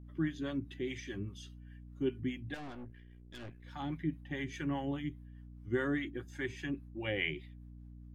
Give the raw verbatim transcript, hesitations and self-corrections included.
representations could be done in a computationally very efficient way.